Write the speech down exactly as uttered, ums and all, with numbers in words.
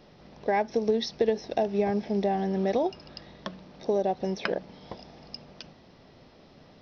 grab the loose bit of, of yarn from down in the middle, pull it up and through.